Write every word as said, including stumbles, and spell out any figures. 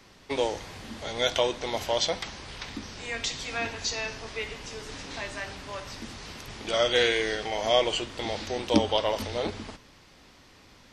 En esta última fase. Y očekivaju da će pobijediti i uzeti taj zadnji bod. Ya que hemos dado los últimos puntos para la final.